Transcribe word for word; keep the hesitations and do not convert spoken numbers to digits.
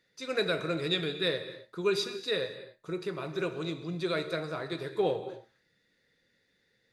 찍어낸다는 그런 개념인데 그걸 실제 그렇게 만들어 보니 문제가 있다는 것을 알게 됐고